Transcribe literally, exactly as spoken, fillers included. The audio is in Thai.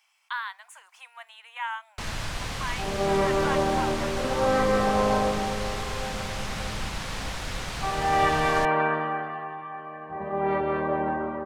อ่านหนังสือพิมพ์วันนี้หรือยังทำไมอ่านข่าวกัน